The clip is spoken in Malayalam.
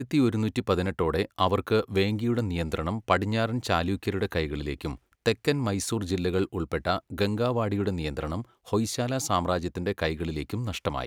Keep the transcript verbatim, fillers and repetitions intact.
ആയിരത്തി ഒരുന്നൂറ്റി പതിനെട്ടോടെ അവർക്ക് വേംഗിയുടെ നിയന്ത്രണം പടിഞ്ഞാറൻ ചാലൂക്യരുടെ കൈകളിലേക്കും തെക്കൻ മൈസൂർ ജില്ലകൾ ഉൾപ്പെട്ട ഗംഗാവാഡിയുടെ നിയന്ത്രണം ഹൊയ്ശാല സാമ്രാജ്യത്തിന്റെ കൈകളിലേക്കും നഷ്ടമായി.